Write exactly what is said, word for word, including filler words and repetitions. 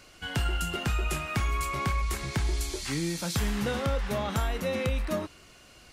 如快旋掠過海地高。